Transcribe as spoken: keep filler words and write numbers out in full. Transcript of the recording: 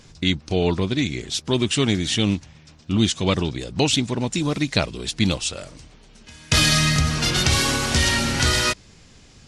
y Paul Rodríguez. Producción y edición Luis Covarrubias. Voz informativa Ricardo Espinosa.